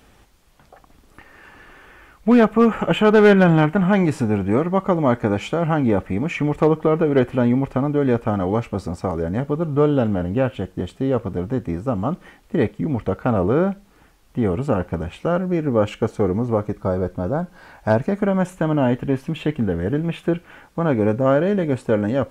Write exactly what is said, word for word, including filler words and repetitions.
Bu yapı aşağıda verilenlerden hangisidir diyor. Bakalım arkadaşlar hangi yapıymış? Yumurtalıklarda üretilen yumurtanın döl yatağına ulaşmasını sağlayan yapıdır. Döllenmenin gerçekleştiği yapıdır dediği zaman direkt yumurta kanalı diyoruz arkadaşlar. Bir başka sorumuz vakit kaybetmeden. Erkek üreme sistemine ait resim şekilde verilmiştir. Buna göre daireyle gösterilen yapı